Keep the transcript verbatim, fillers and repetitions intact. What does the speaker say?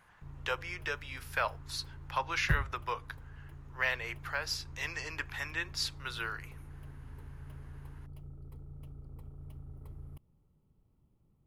W W Phelps, publisher of the book, ran a press in Independence, Missouri.